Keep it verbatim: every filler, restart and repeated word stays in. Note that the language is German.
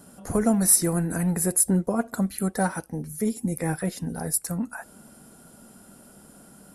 Apollo-Missionen eingesetzten Bordcomputer hatten weniger Rechenleistung als